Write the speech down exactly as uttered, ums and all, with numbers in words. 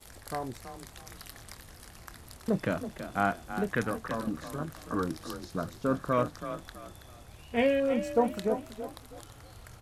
Flickr at flickr.com slash groups slash Jodcast. And don't forget